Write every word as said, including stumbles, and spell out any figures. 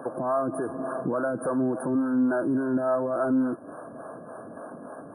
تقاته ولا تموتن إلا وأنتم